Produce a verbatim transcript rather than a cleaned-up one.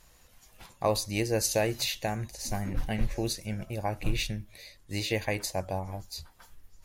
Aus dieser Zeit stammt sein Einfluss im irakischen Sicherheitsapparat.